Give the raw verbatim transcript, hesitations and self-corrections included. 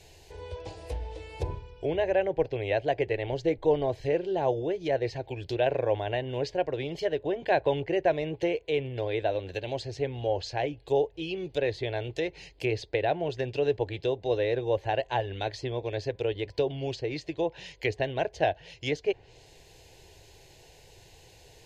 Una gran oportunidad la que tenemos de conocer la huella de esa cultura romana en nuestra provincia de Cuenca, concretamente en Noeda, donde tenemos ese mosaico impresionante que esperamos dentro de poquito poder gozar al máximo con ese proyecto museístico que está en marcha. Y es que